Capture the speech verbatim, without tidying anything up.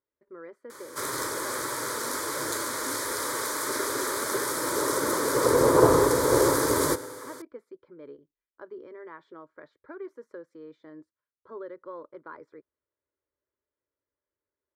Marissa Advocacy Committee of the International Fresh Produce Association's Political Advisory